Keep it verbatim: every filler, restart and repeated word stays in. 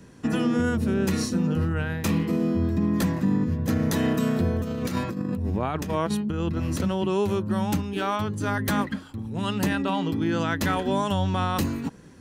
Through Memphis in the rain, whitewashed buildings and old overgrown yards. I got one hand on the wheel, I got one on my